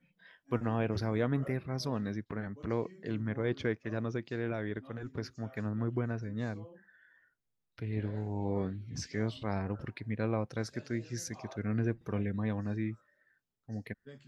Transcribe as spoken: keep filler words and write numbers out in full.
Pero no, a ver, o sea, obviamente hay razones y por ejemplo, el mero hecho de que ella no se quiere la vivir con él, pues como que no es muy buena señal. Pero es que es raro porque mira la otra vez que tú dijiste que tuvieron ese problema y aún así como que